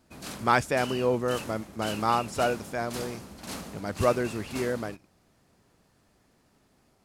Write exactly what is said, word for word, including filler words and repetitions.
my family over, my, my mom's side of the family. You know, my brothers were here. My